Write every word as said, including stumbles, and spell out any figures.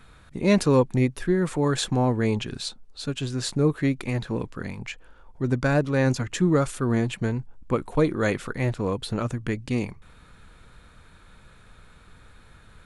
The antelope need three or four small ranges, such as the Snow Creek Antelope Range, where the badlands are too rough for ranchmen, but quite right for antelopes and other big game.